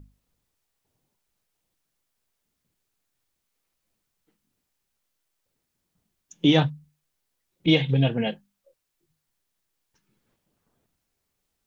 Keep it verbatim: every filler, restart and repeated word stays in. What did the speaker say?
Iya, iya benar-benar.